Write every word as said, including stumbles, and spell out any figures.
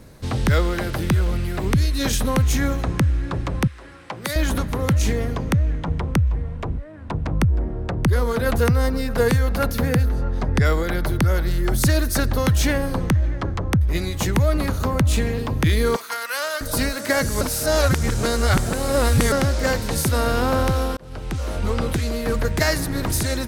Говорят, его не увидишь ночью. Между прочим, говорят, она не дает ответ. Говорят, удар ее сердце точит и ничего не хочет. Ее характер как вассаргет на грани, как весна. Но внутри нее как айсберг сердце.